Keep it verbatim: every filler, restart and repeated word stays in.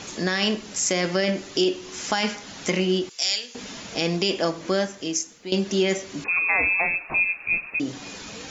nine seven eight five three L and date of birth is twentieth January.